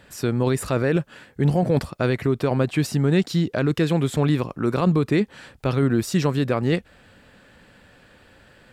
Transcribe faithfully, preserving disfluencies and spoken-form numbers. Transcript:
Ce Maurice Ravel, une rencontre avec l'auteur Mathieu Simonet qui, à l'occasion de son livre Le Grain de beauté, paru le six janvier dernier,